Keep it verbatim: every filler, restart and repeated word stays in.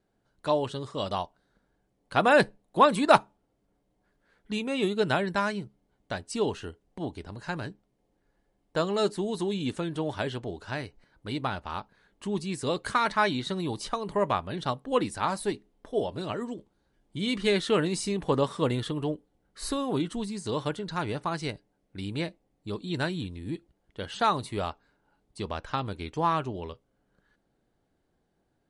高声喝道：“开门，公安局的！”里面有一个男人答应，但就是不给他们开门。等了足足一分钟还是不开，没办法，朱基泽咔嚓一声用枪托把门上玻璃砸碎，破门而入。一片摄人心魄的喝令声中，孙伟、朱基泽和侦查员发现里面有一男一女，这上去啊就把他们给抓住了。